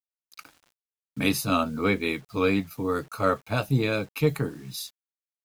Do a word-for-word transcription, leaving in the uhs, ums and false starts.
Mason Nueve played for Carpathia Kickers.